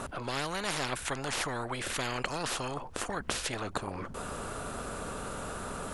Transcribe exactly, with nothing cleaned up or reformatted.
A mile and a half from the shore we found also Fort Steilacoom.